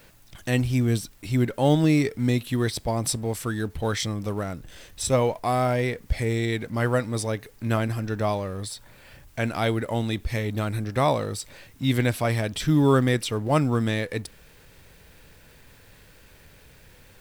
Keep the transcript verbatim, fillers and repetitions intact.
and he was he would only make you responsible for your portion of the rent. So I paid, my rent was like nine hundred dollars, and I would only pay nine hundred dollars, even if I had two roommates or one roommate. It,